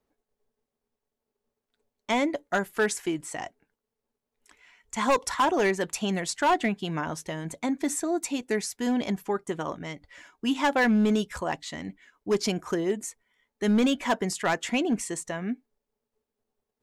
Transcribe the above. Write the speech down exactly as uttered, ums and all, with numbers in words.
And our first food set. To help toddlers obtain their straw drinking milestones and facilitate their spoon and fork development, we have our mini collection, which includes the mini cup and straw training system,